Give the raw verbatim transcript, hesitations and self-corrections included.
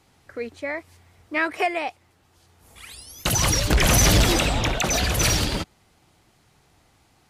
creature. Now kill it.